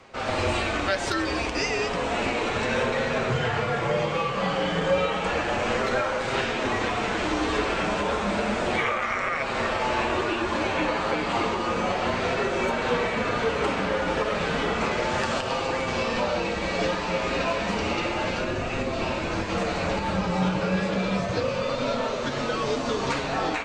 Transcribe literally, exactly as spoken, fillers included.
I certainly did.